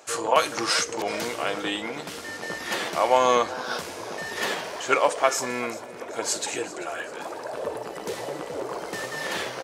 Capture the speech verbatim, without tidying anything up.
Freudensprung einlegen. Aber schön aufpassen, konzentriert bleiben.